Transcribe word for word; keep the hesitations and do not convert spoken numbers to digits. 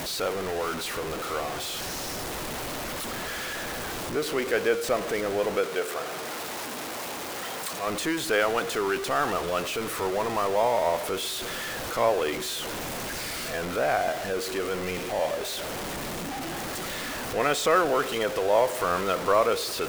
Seven words from the cross. This week I did something a little bit different. On Tuesday I went to a retirement luncheon for one of my law office colleagues, and that has given me pause. When I started working at the law firm that brought us to